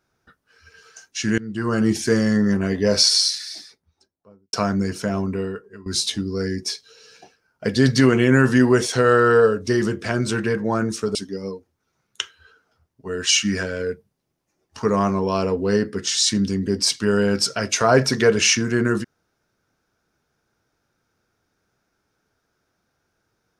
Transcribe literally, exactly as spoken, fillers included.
she didn't do anything, and I guess by the time they found her, it was too late. I did do an interview with her. David Penzer did one for this ago, where she had put on a lot of weight, but she seemed in good spirits. I tried to get a shoot interview.